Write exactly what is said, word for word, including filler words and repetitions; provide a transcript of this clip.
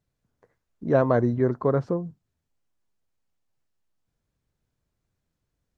y amarillo el corazón.